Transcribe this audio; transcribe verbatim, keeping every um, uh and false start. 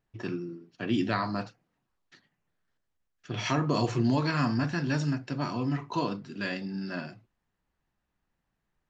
الفريق ده عامة في الحرب أو في المواجهة عامة لازم أتبع أوامر القائد، لأن